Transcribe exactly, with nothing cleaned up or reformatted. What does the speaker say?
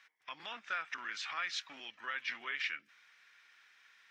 A month after his high school graduation.